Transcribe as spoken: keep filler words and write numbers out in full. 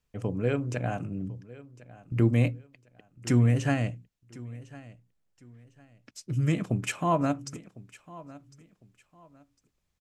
เดี๋ยวผมเริ่มจากการดูเมะจูเมะใช่เมะผมชอบนะ